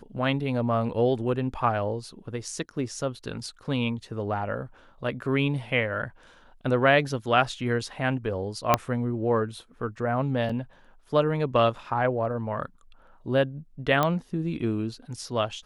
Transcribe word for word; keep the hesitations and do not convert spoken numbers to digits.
winding among old wooden piles with a sickly substance clinging to the latter, like green hair, and the rags of last year's handbills offering rewards for drowned men fluttering above high water mark, led down through the ooze and slush